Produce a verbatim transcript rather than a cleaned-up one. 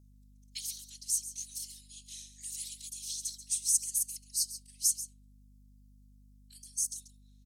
Elle frappa de ses poings fermés le verre épais des vitres jusqu'à ce qu'elle ne sente plus ses mains. Un instant,